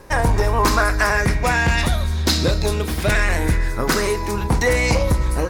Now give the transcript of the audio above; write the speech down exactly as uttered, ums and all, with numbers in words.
And then with my eyes wide, looking to find a way through the day.